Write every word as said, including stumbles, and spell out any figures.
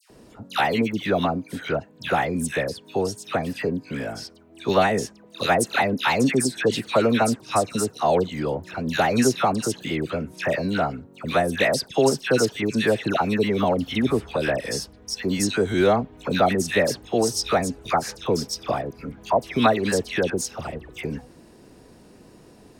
einige Diamanten für dein Selbstbewusstsein finden wirst. Du weißt, bereits ein einziges für dich voll und ganz passendes Audio kann dein gesamtes Leben verändern. Und weil Selbstbewusstsein das Leben sehr viel angenehmer und liebevoller ist, sind diese Hör- und damit Selbstbewusstseinswachstumszeiten optimal investierte Zeit in